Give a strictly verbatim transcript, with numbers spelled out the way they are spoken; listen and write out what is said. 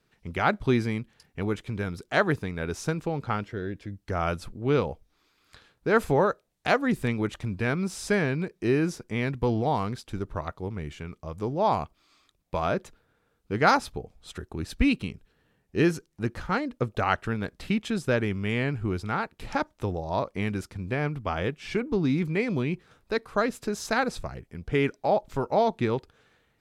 and God-pleasing, and which condemns everything that is sinful and contrary to God's will. Therefore, everything which condemns sin is and belongs to the proclamation of the law. But the gospel, strictly speaking, is the kind of doctrine that teaches that a man who has not kept the law and is condemned by it should believe, namely, that Christ has satisfied and paid all for all guilt,